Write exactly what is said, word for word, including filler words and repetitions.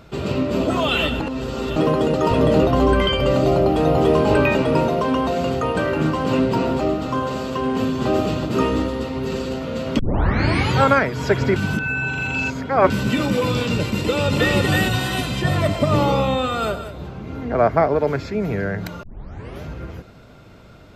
Oh, nice. sixty. Oh. You won the Midnight Jackpot! Got a hot little machine here.